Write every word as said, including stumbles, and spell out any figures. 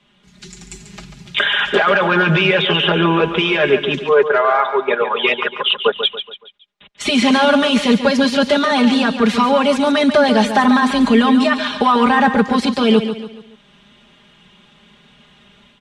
Laura, buenos días, un saludo a ti, al equipo de trabajo y a los oyentes, por supuesto. Sí, senador Meisel, pues nuestro tema del día, por favor, ¿es momento de gastar más en Colombia o ahorrar a propósito de lo que...